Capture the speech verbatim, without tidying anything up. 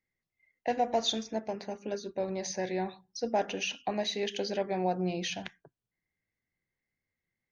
Ewa, patrząc na pantofle zupełnie serio: — Zobaczysz, one się jeszcze zrobią ładniejsze.